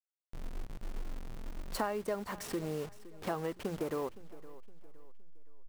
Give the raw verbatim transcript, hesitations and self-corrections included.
좌의정 박순이 병을 핑계로